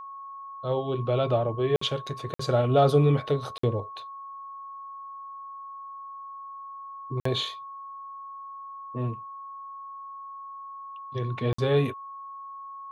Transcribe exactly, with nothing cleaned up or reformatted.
أول بلد عربية شاركت في كأس العالم، لا أظن محتاج اختيارات. ماشي. مم. الجزائر.